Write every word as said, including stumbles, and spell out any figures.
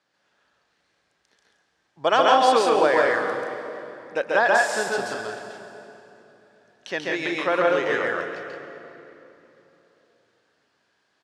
But I'm, but I'm also aware that that, that sentiment can, can be incredibly arrogant.